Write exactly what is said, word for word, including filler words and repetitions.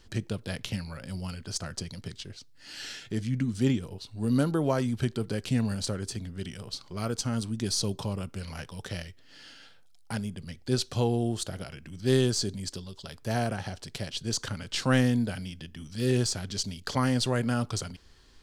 picked up that camera and wanted to start taking pictures. If you do videos, remember why you picked up that camera and started taking videos. A lot of times we get so caught up in like, okay, I need to make this post. I got to do this. It needs to look like that. I have to catch this kind of trend. I need to do this. I just need clients right now because I need.